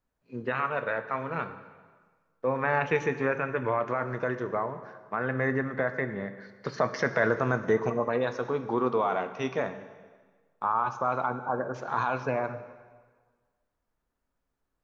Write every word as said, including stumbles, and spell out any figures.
जहाँ मैं रहता हूँ ना, तो मैं ऐसी सिचुएशन से बहुत बार निकल चुका हूँ। मान ले मेरी जेब में पैसे नहीं है, तो सबसे पहले तो मैं देखूंगा भाई ऐसा कोई गुरुद्वारा है, ठीक है। आस पास अगर हर शहर